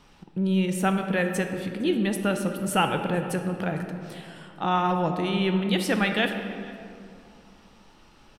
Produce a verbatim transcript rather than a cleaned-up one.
не самой приоритетной фигни вместо, собственно, самого приоритетного проекта. А, вот, и мне все мои графики...